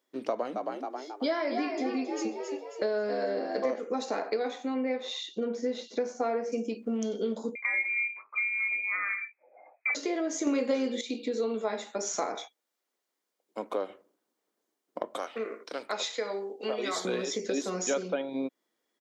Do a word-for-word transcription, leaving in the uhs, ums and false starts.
Está bem? Está bem? Está bem? Yeah, eu digo-te, eu digo-te. Uh, até porque, lá está, eu acho que não deves, não precisas traçar assim tipo um, um roteiro. Ter assim uma ideia dos sítios onde vais passar. Ok. Ok. Hum, acho que é o, o melhor numa situação assim. Já tenho,